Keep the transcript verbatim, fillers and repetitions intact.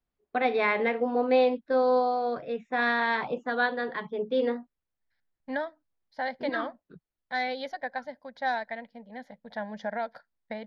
por allá en algún momento esa, esa banda argentina? No, ¿sabes que No. no? Eh, y eso que acá se escucha, acá en Argentina se escucha mucho rock,